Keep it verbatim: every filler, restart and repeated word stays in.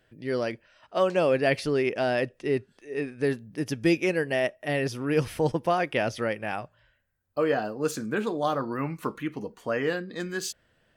You're like, oh no, it actually, uh, it, it, it there's, it's a big internet and it's real full of podcasts right now. Oh yeah, listen, there's a lot of room for people to play in in this.